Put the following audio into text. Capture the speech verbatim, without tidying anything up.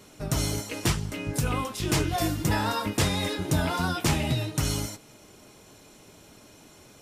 Don't you let nothing